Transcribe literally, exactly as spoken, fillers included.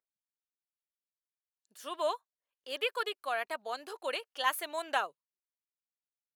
ধ্রুব, এদিক ওদিক করাটা বন্ধ করে ক্লাসে মন দাও!